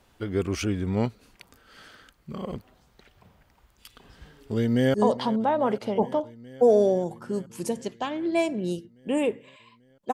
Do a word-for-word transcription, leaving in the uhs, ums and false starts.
Gerų žaidimų. No, laimėjo. 어, 단발머리 캐릭터? 어, 그 부잣집 딸내미를